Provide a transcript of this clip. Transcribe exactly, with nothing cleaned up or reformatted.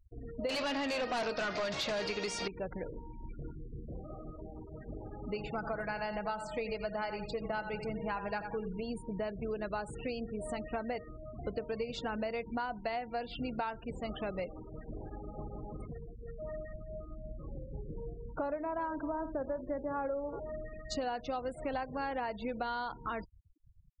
દિલ્હીમાં ઠંડીનો પારો ત્રણ પોઈન્ટ છ ડિગ્રી સુધી ઘટ્યો. દેશમાં કોરોનાના નવા સ્ટ્રેને વધારી ચિંતા. બ્રિટનથી આવેલા કુલ વીસ દર્દીઓ નવા સ્ટ્રેનથી સંક્રમિત. ઉત્તર પ્રદેશના મેરઠમાં બે વર્ષની બાળકી સંક્રમિત. કોરોનાના આંકમાં સતત ઘટાડો. છેલ્લા ચોવીસ કલાકમાં રાજ્યમાં આઠ